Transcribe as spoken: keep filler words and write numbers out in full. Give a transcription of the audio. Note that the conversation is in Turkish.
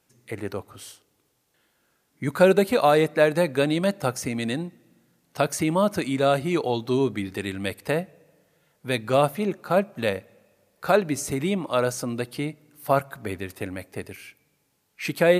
elli dokuz. Yukarıdaki ayetlerde ganimet taksiminin taksimat-ı ilahi olduğu bildirilmekte ve gafil kalple kalb-i selim arasındaki fark belirtilmektedir. Şikayet